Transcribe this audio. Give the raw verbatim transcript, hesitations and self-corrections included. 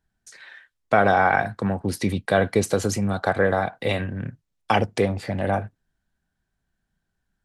para como justificar que estás haciendo una carrera en arte en general.